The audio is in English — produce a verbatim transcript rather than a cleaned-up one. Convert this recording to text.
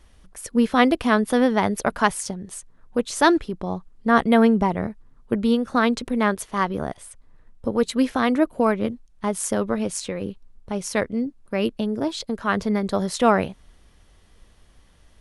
We find accounts of events or customs, which some people, not knowing better, would be inclined to pronounce fabulous, but which we find recorded as sober history by certain great English and continental historians.